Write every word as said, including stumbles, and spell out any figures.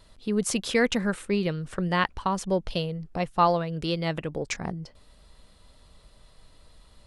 He would secure to her freedom from that possible pain by following the inevitable trend.